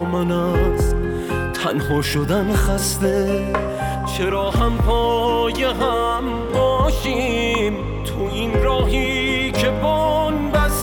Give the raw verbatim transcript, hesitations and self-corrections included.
من از تنها شدن خسته، چرا هم پای هم باشیم تو این راهی که بان بس